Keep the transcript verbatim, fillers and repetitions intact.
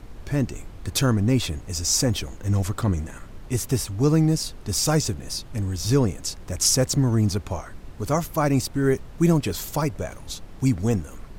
Pending, determination is essential in overcoming them. It's this willingness, decisiveness, and resilience that sets Marines apart. With our fighting spirit, we don't just fight battles, we win them.